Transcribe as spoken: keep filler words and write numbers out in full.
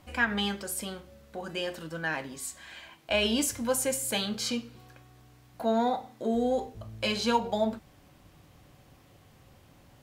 Secamento assim por dentro do nariz. É isso que você sente com o Egeo Bomb.